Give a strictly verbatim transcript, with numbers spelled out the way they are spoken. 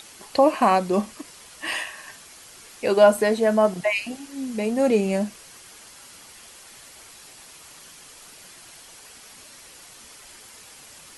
Torrado. Eu gosto da gema bem, bem durinha.